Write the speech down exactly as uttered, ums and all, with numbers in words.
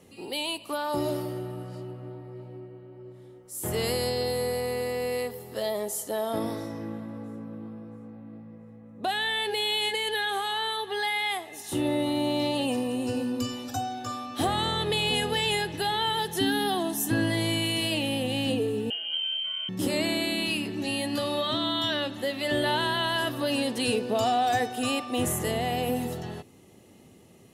Me close, safe and sound, burning in a hopeless dream. Hold me when you go to sleep. Keep me in the warmth of your love when you depart. Keep me safe.